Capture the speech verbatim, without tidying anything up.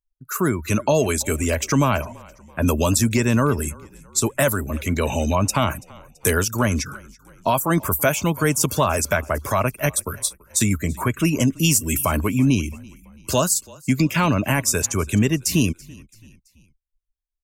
Crew can always go the extra mile, and the ones who get in early so everyone can go home on time. There's Grainger, offering professional-grade supplies backed by product experts so you can quickly and easily find what you need. Plus, you can count on access to a committed team